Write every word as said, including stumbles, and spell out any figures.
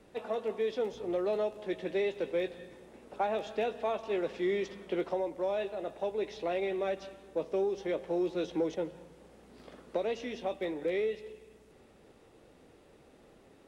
My contributions in the run-up to today's debate, I have steadfastly refused to become embroiled in a public slanging match with those who oppose this motion. But issues have been raised